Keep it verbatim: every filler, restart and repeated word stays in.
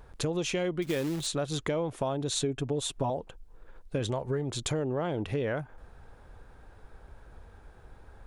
Till the show begins, let us go and find a suitable spot. There's not room to turn round here.